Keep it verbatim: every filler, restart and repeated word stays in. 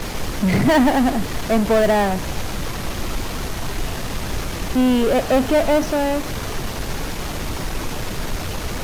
Empoderadas. Y es que eso es